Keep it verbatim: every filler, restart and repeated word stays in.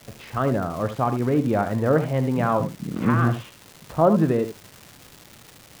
China or Saudi Arabia, and they're handing out cash, tons of it,